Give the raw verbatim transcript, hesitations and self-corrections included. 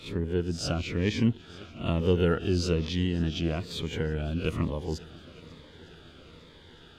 for vivid saturation, uh, though there is a G and a G X, which are uh, different levels.